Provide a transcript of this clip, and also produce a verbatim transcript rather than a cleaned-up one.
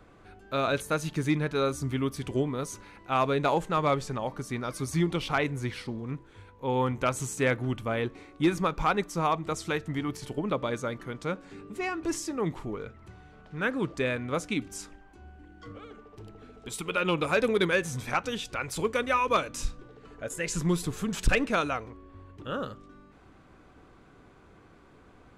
äh, als dass ich gesehen hätte, dass es ein Velocitrom ist. Aber in der Aufnahme habe ich es dann auch gesehen. Also sie unterscheiden sich schon. Und das ist sehr gut, weil jedes Mal Panik zu haben, dass vielleicht ein Velocitrom dabei sein könnte, wäre ein bisschen uncool. Na gut, denn was gibt's? Bist du mit deiner Unterhaltung mit dem Ältesten fertig? Dann zurück an die Arbeit. Als nächstes musst du fünf Tränke erlangen. Ah.